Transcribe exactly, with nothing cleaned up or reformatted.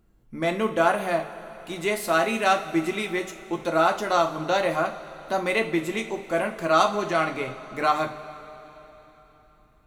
ਮੈਨੂੰ ਡਰ ਹੈ ਕਿ ਜੇ ਸਾਰੀ ਰਾਤ ਬਿਜਲੀ ਵਿੱਚ ਉਤਰਾਅ ਚੜ੍ਹਾਅ ਹੁੰਦਾ ਰਿਹਾ ਤਾਂ ਮੇਰੇ ਬਿਜਲੀ ਉਪਕਰਣ ਖ਼ਰਾਬ ਹੋ ਜਾਣਗੇ। ਗ੍ਰਾਹਕ